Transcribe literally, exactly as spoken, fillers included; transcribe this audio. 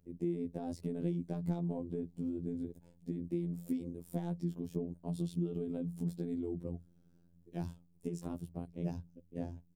det, der er skænderi, der er kamp om det, du ved, det, det, det er en fin, fair diskussion, og så smider du et eller andet fuldstændig low blow. Ja. Det er straffespark, ikke? Ja, ja.